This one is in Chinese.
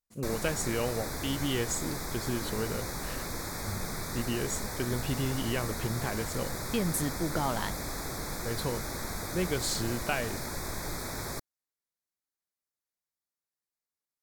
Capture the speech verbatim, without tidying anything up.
我在使用往 D B S， 就是所谓的 D B S， 就是跟 P T T 一样的平台的时候，电子布告栏，没错，那个时代